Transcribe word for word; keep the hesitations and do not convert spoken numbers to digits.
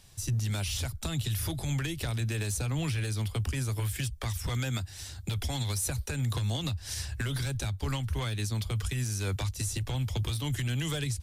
Site d'image certain qu'il faut combler car les délais s'allongent et les entreprises refusent parfois même de prendre certaines commandes. Le Greta, Pôle emploi et les entreprises participantes proposent donc une nouvelle expérience.